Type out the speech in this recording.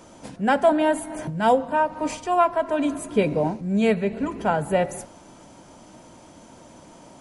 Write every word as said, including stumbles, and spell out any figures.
Natomiast nauka Kościoła katolickiego nie wyklucza ze